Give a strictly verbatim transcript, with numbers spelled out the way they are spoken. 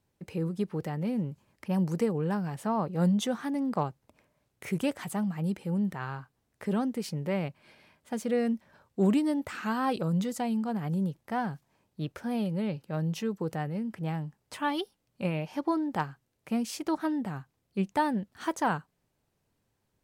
배우기보다는 그냥 무대에 올라가서 연주하는 것, 그게 가장 많이 배운다. 그런 뜻인데 사실은 우리는 다 연주자인 건 아니니까 이 playing을 연주보다는 그냥 try? 예, 해본다. 그냥 시도한다. 일단 하자.